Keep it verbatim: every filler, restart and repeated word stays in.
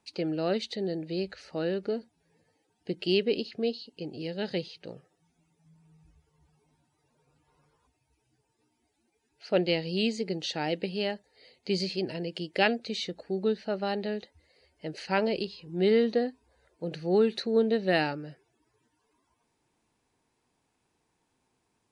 ich dem leuchtenden Weg folge, begebe ich mich in ihre Richtung. Von der riesigen Scheibe her, die sich in eine gigantische Kugel verwandelt, empfange ich milde und wohltuende Wärme.